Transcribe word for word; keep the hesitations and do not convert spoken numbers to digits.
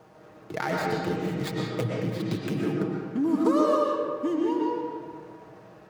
Die Eisdecke ist noch endlich dick genug.